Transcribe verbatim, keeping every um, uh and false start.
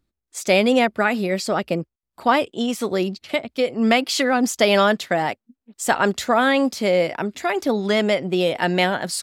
standing up right here so I can quite easily check it and make sure I'm staying on track. So I'm trying to, I'm trying to limit the amount of